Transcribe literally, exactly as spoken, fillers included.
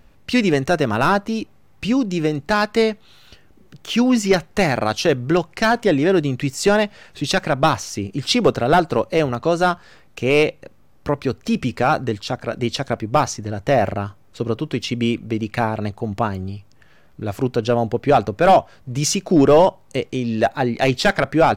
più diventate malati, più diventate chiusi a terra, cioè bloccati a livello di intuizione sui chakra bassi. Il cibo, tra l'altro, è una cosa che è proprio tipica del chakra, dei chakra più bassi della terra, soprattutto i cibi, vedi, carne e compagni. La frutta già va un po' più alto, però di sicuro eh, il, ai, ai chakra più alti